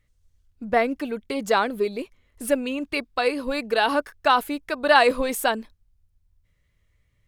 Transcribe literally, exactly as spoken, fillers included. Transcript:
Bank ਲੁੱਟੇ ਜਾਣ ਵੇਲੇ ਜ਼ਮੀਨ 'ਤੇ ਪਏ ਹੋਏ ਗ੍ਰਾਹਕ ਕਾਫ਼ੀ ਘਬਰਾਏ ਹੋਏ ਸਨ।